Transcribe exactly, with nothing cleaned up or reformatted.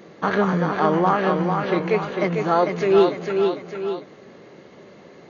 Arm Allah, arm, je kijk en zal twee.